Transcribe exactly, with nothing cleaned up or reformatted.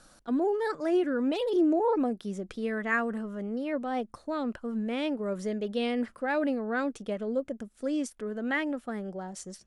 A moment later, many more monkeys appeared out of a nearby clump of mangroves and began crowding around to get a look at the fleas through the magnifying glasses.